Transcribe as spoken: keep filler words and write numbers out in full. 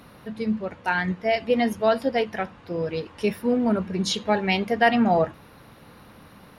Molto importante viene svolto dai trattori, che fungono principalmente da rimorchio.